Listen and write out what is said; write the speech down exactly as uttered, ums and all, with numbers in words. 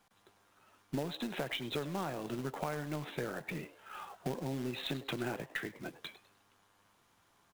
Most infections are mild and require no therapy or only symptomatic treatment.